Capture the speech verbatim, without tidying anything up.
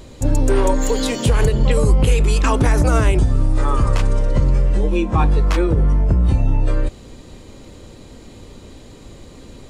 Girl, what you trying to do? K B out past nine. Uh, what we about to do?